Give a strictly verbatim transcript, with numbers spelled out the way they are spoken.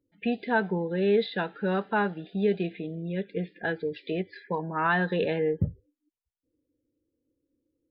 Pythagoreischer Körper, wie hier definiert, ist also stets formal reell.